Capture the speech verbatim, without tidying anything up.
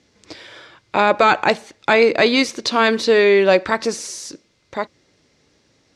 Uh, but I, th I I used the time to like practice practice